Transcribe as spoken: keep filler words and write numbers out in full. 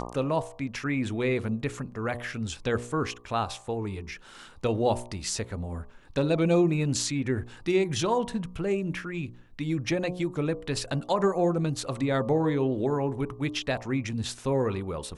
The lofty trees wave in different directions their first-class foliage. The wafty sycamore, the Lebanonian cedar, the exalted plane tree, the eugenic eucalyptus, and other ornaments of the arboreal world with which that region is thoroughly well